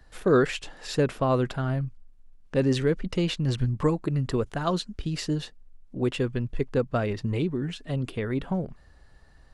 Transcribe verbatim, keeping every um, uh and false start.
"First," said Father Time, "that his reputation has been broken into a thousand pieces, which have been picked up by his neighbors and carried home.